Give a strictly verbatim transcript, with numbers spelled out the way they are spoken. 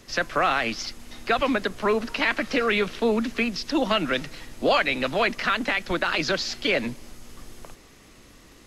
Surprise. Government-approved cafeteria food feeds two hundred. Warning, avoid contact with eyes or skin.